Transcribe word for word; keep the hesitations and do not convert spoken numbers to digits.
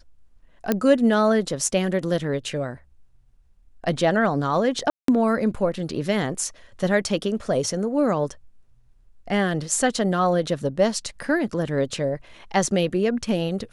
A good knowledge of standard literature. A general knowledge of more important events that are taking place in the world. And such a knowledge of the best current literature as may be obtained